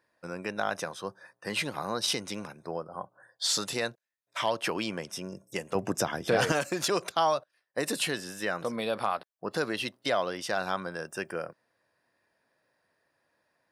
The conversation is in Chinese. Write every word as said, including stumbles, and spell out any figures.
可能跟大家讲说，腾讯好像现金蛮多的哈，十天掏九亿美金，眼都不眨一下就掏。哎，这确实是这样子，都没在怕的。我特别去调了一下他们的这个